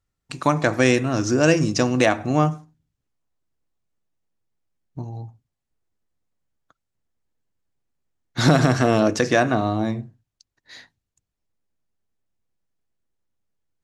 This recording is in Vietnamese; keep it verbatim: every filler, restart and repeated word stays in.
Cái con cà phê nó ở giữa đấy, nhìn trông đẹp đúng không? Ồ. Chắc chắn rồi.